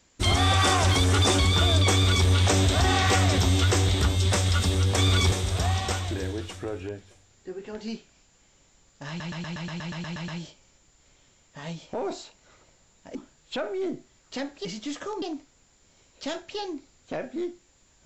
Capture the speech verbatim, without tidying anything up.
Blair Witch Project. There we go, T. Aye, aye, aye, aye, aye, aye, aye. Aye. Horse. Aye. Champion. Champion. Is it just coming? Champion. Champion.